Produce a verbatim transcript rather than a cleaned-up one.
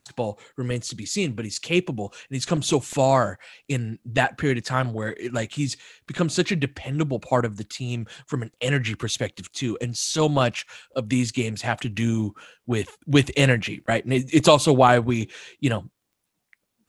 basketball remains to be seen, but he's capable and he's come so far in that period of time where it, like he's become such a dependable part of the team from an energy perspective too. And so much of these games have to do with, with energy, right? And it, it's also why we, you know,